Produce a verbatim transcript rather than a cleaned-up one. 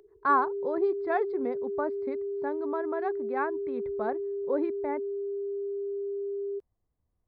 आ ओहि चर्चमे उपस्थित संगमरमरक ज्ञानतीठ पर ओहि पैंतीस